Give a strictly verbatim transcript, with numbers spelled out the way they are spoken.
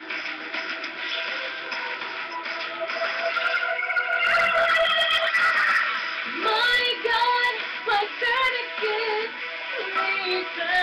My God, my perfect gift.